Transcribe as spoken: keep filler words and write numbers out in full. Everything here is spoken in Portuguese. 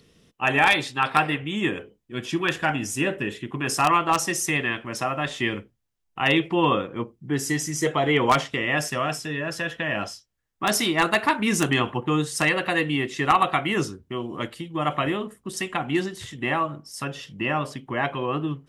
Aliás, na academia, eu tinha umas camisetas que começaram a dar C C, né? Começaram a dar cheiro. Aí, pô, eu pensei assim, separei, eu acho que é essa, eu acho, essa, eu acho que é essa. Mas assim, era da camisa mesmo, porque eu saía da academia, tirava a camisa, eu aqui em Guarapari eu fico sem camisa, de chinelo, só de chinelo, sem cueca, eu ando